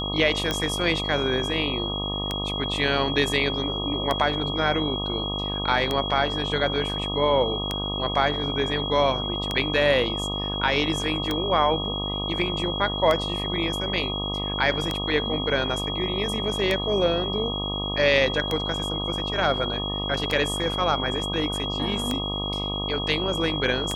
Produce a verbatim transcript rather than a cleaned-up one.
E aí tinha sessões de cada desenho. Tipo, tinha um desenho, do, uma página do Naruto, aí uma página de jogadores de futebol, uma página do desenho Gourmet, Ben dez. Aí eles vendiam um álbum e vendiam um pacote de figurinhas também. Aí você, tipo, ia comprando as figurinhas e você ia colando é, de acordo com a sessão que você tirava, né? Eu achei que era isso que você ia falar, mas esse daí que você disse, eu tenho umas lembranças